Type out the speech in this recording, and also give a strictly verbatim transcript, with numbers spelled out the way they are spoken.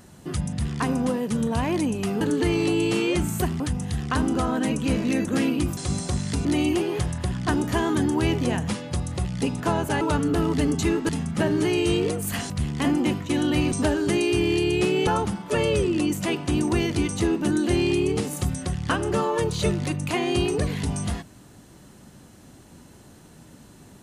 I wouldn't lie to you, Lisa. I'm gonna give you grief. Me, I'm coming with ya, because I am moving to Belize. And if you leave Belize, oh please take me with you to Belize. I'm going sugar cane.